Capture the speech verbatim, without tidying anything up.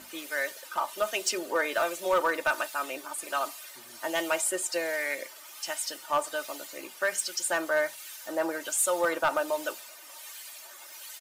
fever, cough, nothing too worried. I was more worried about my family and passing it on. Mm-hmm. And then my sister tested positive on the thirty-first of December, and then we were just so worried about my mum that